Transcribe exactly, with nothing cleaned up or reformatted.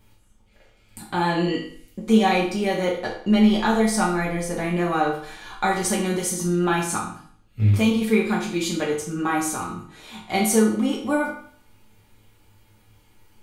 Um, the idea that many other songwriters that I know of are just like, no, this is my song. Mm. Thank you for your contribution, but it's my song. And so we, we're